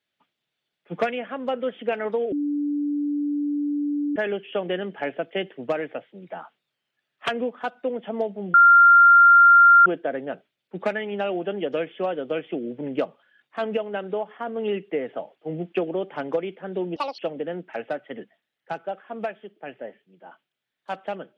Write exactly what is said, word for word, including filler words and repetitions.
북한이 한반도 시간으로 미사일로 추정되는 발사체 두 발을 쐈습니다. 한국합동참모본부에 따르면 북한은 이날 오전 여덟 시와 여덟 시 오 분경 함경남도 함흥 일대에서 동북쪽으로 단거리 탄도미사일로 추정되는 발사체를 각각 한 발씩 발사했습니다. 합참은